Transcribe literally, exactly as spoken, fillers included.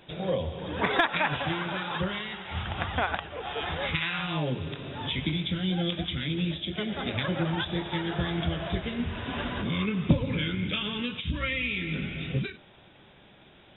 Squirrel. Cow. Chickadee China, the Chinese chicken. You have a drumstick in your brain talk chicken. On a boat and on a train.